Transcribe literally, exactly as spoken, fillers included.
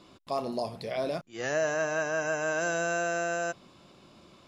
قال الله تعالى: يا